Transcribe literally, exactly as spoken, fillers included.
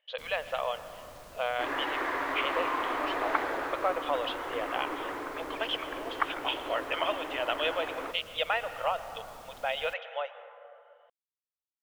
Se yleensä on öö, niin ei kiinnostaa. Mä kind of haluaisin tietää. Mutta mäkin muistin awkward. Mä haluan tietää. Mä jopa, niin kuin, ja mä en oo grantu, mutta mä en jotenkin moi